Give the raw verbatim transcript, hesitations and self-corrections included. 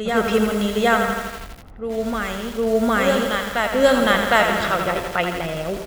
อยากพิมพ์วันนี้หรือยังรู้ไหมรู้ไหมเรื่องนั้นแต่เรื่องนั้นแต่เป็นข่าวใหญ่ไปแล้ว